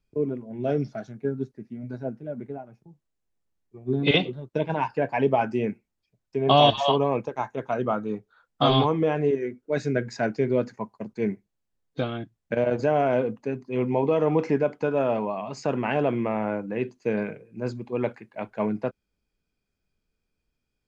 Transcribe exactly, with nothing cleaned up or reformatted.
شغل الاونلاين، فعشان كده دوست فيه. وانت سالتني قبل كده على شغل الاونلاين، ايه قلت لك انا هحكي لك عليه بعدين. قلت لي انت اه على اه الشغل، انا قلت لك هحكي لك عليه بعدين. اه المهم يعني كويس انك سالتني دلوقتي، فكرتني. تمام. آه، زي ما ابتد- الموضوع الريموتلي ده ابتدى واثر معايا لما لقيت آه، ناس بتقول لك اكونتات